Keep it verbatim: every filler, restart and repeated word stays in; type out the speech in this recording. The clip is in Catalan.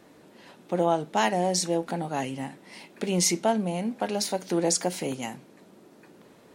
Però el pare es veu que no gaire, principalment per les factures que feia.